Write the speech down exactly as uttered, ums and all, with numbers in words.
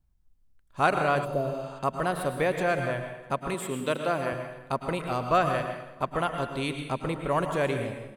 ਹਰ ਰਾਜ ਦਾ ਆਪਣਾ ਸੱਭਿਆਚਾਰ ਹੈ, ਆਪਣੀ ਸੁੰਦਰਤਾ ਹੈ, ਆਪਣੀ ਆਭਾ ਹੈ, ਆਪਣਾ ਅਤੀਤ, ਆਪਣੀ ਪ੍ਰਾਹੁਣਚਾਰੀ ਹੈ।